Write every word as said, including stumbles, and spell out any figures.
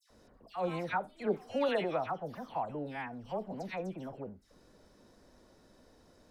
เอาอย่างนี้ครับหยุดพูดเลยดีกว่าครับผมแค่ขอดูงานเพราะผมต้องใช้จริงๆนะคุณ